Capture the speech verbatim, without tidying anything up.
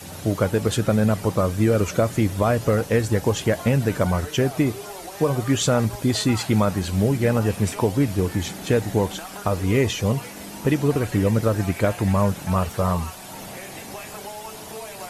που κατέπεσε ήταν ένα από τα δύο αεροσκάφη Viper ες διακόσια έντεκα Marchetti που ανακουπιούσαν πτήση σχηματισμού για ένα διαφημιστικό βίντεο της Jetworks Aviation περίπου δώδεκα χιλιόμετρα δυτικά του Mount Martham.